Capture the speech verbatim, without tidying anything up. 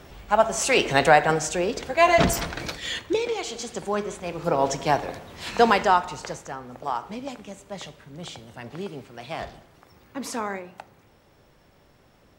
How about the street? Can I drive down the street? Forget it. Maybe I should just avoid this neighborhood altogether. Though my doctor's just down the block, maybe I can get special permission if I'm bleeding from the head. I'm sorry.